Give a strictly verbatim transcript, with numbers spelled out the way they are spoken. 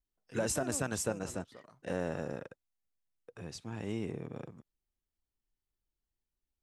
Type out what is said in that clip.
لا استنى يستاهلوا استنى استنى يستاهلوا استنى بصراحة. آه... آه، اسمها ايه؟